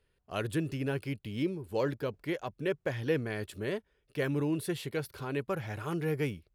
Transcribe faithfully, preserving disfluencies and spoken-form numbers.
Argentina کی team world cup کے اپنے پہلے میچ میں کیمرون سے شکست کھانے پر حیران رہ گئی۔